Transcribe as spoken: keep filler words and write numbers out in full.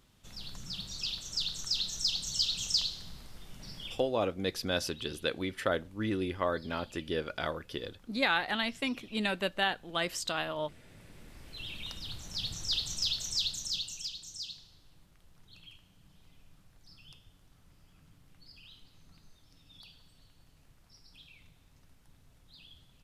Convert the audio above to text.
Whole lot of mixed messages that we've tried really hard not to give our kid. Yeah, and I think, you know, that that lifestyle